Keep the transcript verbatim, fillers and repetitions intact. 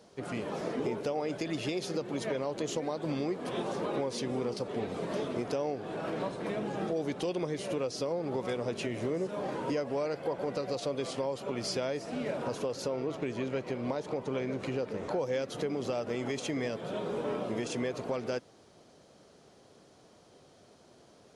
Enfim, então a inteligência da Polícia Penal tem somado muito com a segurança pública. Então, houve toda uma reestruturação no governo Ratinho Júnior e agora com a contratação desses novos policiais, a situação nos presídios vai ter mais controle ainda do que já tem. Correto, temos dado é investimento, investimento em qualidade.